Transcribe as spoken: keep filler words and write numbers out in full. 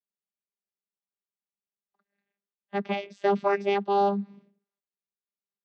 Okay, so for example,